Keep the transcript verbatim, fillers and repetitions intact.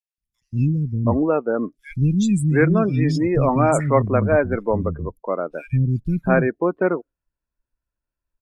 Аңладым. Вернон Дизни аңа шортларга әзер бомба кебек карады. Harry Potter